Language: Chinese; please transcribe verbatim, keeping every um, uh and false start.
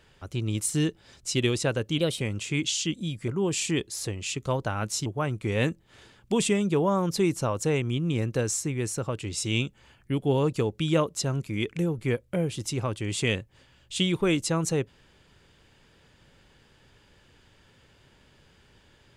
马蒂尼兹其留下的第六选区市议员落势，损失高达七万元。补选有望最早在明年的四月四号举行，如果有必要，将于六月二十七号决选。市议会将在